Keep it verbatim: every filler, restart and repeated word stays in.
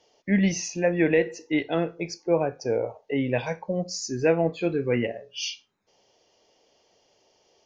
Ulysse Laviolette est un explorateur, et il raconte ses aventures de voyage.